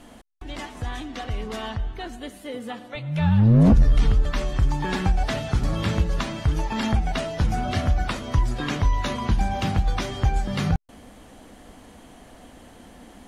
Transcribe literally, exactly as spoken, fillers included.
Cause this is Africa.